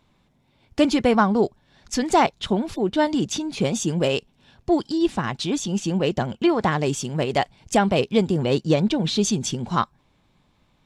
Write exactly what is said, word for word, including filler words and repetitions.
根据备忘录，存在重复专利侵权行为、不依法执行行为等六大类行为的，将被认定为严重失信情况。